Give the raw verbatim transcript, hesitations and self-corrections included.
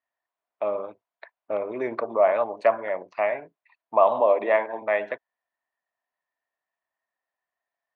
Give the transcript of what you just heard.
Ờ, ờ, cái lương công đoàn là một trăm ngàn một tháng, mà ổng mời đi ăn hôm nay chắc